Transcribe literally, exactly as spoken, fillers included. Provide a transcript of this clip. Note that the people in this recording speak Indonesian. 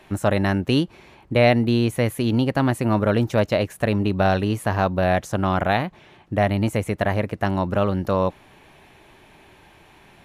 sore nanti. Dan di sesi ini kita masih ngobrolin cuaca ekstrim di Bali, sahabat Sonora. Dan ini sesi terakhir kita ngobrol untuk